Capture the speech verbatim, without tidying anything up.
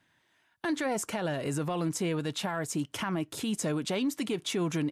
Andreas Keller is a volunteer with the charity Kama Keto, which aims to give children